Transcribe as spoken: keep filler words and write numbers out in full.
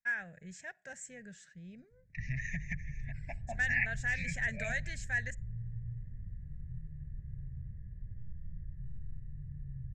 Wow, ich habe das hier geschrieben. Ich meine, wahrscheinlich eindeutig, weil es